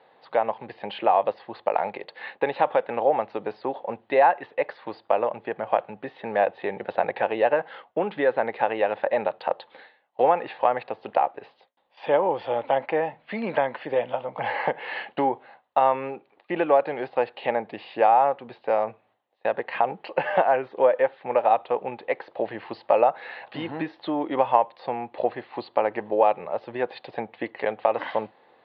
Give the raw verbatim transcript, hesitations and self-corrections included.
sogar noch ein bisschen schlauer, was Fußball angeht. Denn ich habe heute den Roman zu Besuch und der ist Ex-Fußballer und wird mir heute ein bisschen mehr erzählen über seine Karriere und wie er seine Karriere verändert hat. Roman, ich freue mich, dass du da bist. Servus, danke. Vielen Dank für die Einladung. Du, ähm, viele Leute in Österreich kennen dich ja. Du bist ja sehr bekannt als O R F-Moderator und Ex-Profifußballer. Wie mhm. bist du überhaupt zum Profifußballer geworden? Also wie hat sich das entwickelt? War das so ein